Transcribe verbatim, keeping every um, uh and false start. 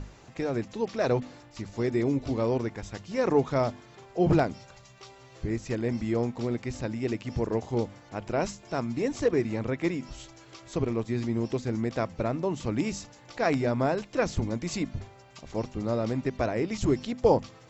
No queda del todo claro si fue de un jugador de casaquilla roja o blanca. Pese al envión con el que salía el equipo rojo, atrás también se verían requeridos. Sobre los diez minutos el meta Brandon Solís caía mal tras un anticipo. Afortunadamente para él y su equipo,